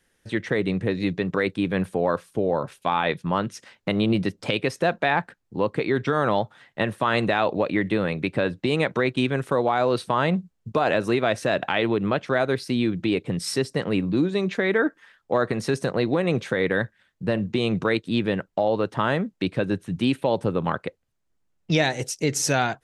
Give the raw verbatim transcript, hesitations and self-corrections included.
You're trading because you've been break even for four, five months, and you need to take a step back, look at your journal, and find out what you're doing, because being at break even for a while is fine. But as Levi said, I would much rather see you be a consistently losing trader or a consistently winning trader than being break even all the time, because it's the default of the market. Yeah, it's it's uh